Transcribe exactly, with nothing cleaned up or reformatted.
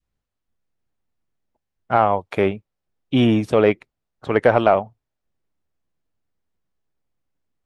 Ah, ok. ¿Y sobre, sobre qué has hablado?